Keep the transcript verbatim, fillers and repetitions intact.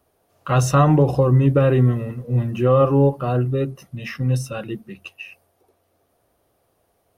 قسم بخور میبریممون اونجا رو قلبت نشون صلیب بکش